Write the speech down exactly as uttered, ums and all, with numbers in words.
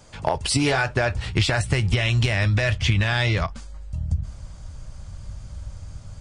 a pszichiátert, és ezt egy gyenge ember csinálja?